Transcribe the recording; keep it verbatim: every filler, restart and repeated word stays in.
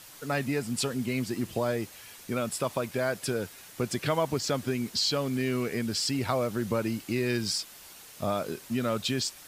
ideas in certain games that you play, you know, and stuff like that. To but to come up with something so new and to see how everybody is, uh, you know, just